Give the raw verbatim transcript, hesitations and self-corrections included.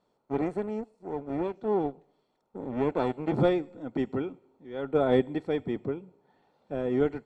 The reason is uh, we have to we have to identify people. You have to identify people. Uh, you have to